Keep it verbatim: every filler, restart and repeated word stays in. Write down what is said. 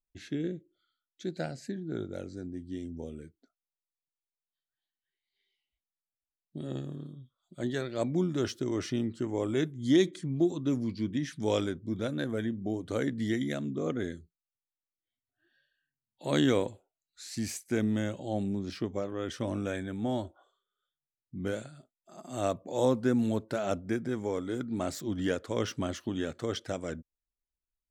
میشه چه تأثیری داره در زندگی این والد؟ اگر قبول داشته باشیم که والد یک بعد وجودیش والد بودنه ولی بعدهای دیگه‌ای هم داره، آیا سیستم آموزش و پرورش آنلاین ما به ابعاد متعدد والد، مسئولیت‌هاش، مشغولیت‌هاش توجه